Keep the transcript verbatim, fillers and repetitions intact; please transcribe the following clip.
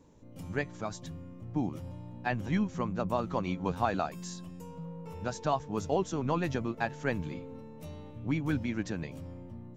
Breakfast, pool, and view from the balcony were highlights. The staff was also knowledgeable and friendly. We will be returning.